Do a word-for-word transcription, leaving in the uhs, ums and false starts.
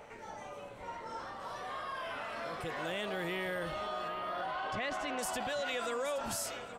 Look at Lander here, testing the stability of the ropes.